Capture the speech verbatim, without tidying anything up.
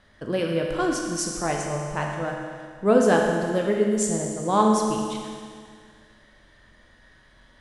lately opposed to the surprisal of Padua, rose up and delivered in the Senate a long speech.